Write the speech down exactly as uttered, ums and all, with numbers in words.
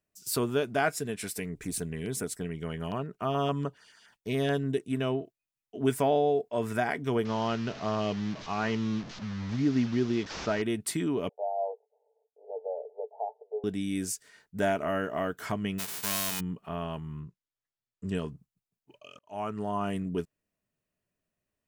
so that that's an interesting piece of news that's going to be going on. Um, and, you know, with all of that going on, um, I'm really, really excited too about, you know, the, the possibilities that are, are coming from, um, you know, online with